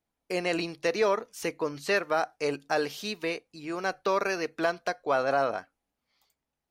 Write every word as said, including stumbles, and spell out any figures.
En el interior se conserva el aljibe y una torre de planta cuadrada.